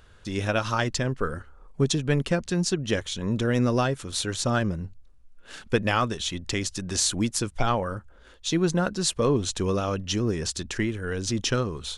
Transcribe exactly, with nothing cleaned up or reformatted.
He had a high temper, which had been kept in subjection during the life of Sir Simon. But now that she had tasted the sweets of power, she was not disposed to allow Julius to treat her as he chose.